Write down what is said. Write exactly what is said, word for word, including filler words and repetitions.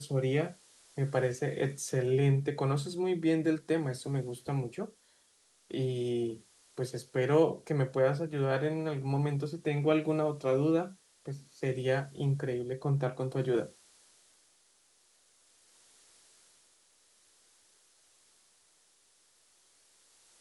asesoría me parece excelente. Conoces muy bien del tema, eso me gusta mucho. Y pues espero que me puedas ayudar en algún momento. Si tengo alguna otra duda, pues sería increíble contar con tu ayuda.